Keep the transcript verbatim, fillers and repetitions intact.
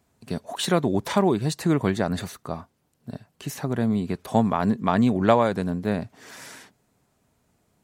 이게 혹시라도 오타로 해시태그를 걸지 않으셨을까? 네, 키스타그램이 이게 더 많이, 많이 올라와야 되는데